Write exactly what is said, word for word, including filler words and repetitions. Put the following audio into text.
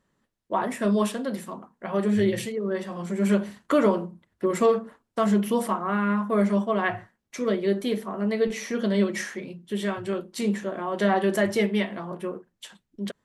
完全陌生的地方吧。然后就是也是因为小红书，就是各种，比如说当时租房啊，或者说后来住了一个地方，那那个区可能有群，就这样就进去了，然后大家就再见面，然后就